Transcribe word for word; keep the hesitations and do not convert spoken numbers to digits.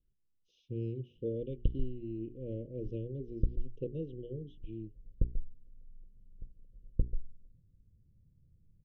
Sim, fora que ah, as armas, às vezes, até nas mãos de.